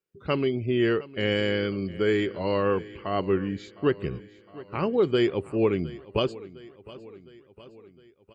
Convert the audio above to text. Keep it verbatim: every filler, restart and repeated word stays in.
coming here and they are poverty stricken. How are they affording bus